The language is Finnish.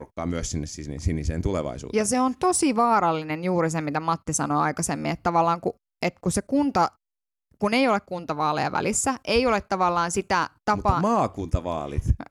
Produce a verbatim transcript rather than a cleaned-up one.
porukkaa myös sinne siniseen tulevaisuuteen. Ja se on tosi vaarallinen juuri se, mitä Matti sanoi aikaisemmin, että tavallaan kun, että kun se kunta, kun ei ole kuntavaaleja välissä, ei ole tavallaan sitä tapaa... Mutta maakuntavaalit.